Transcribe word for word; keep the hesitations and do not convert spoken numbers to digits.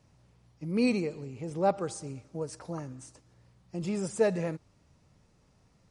Immediately his leprosy was cleansed. And Jesus said to him,